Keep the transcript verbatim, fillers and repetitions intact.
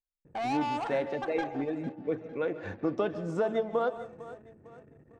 De sete a dez meses depois. Não tô te desanimando.